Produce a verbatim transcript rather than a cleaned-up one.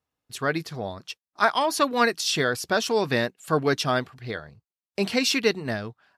It's ready to launch. I also wanted to share a special event for which I'm preparing. In case you didn't know,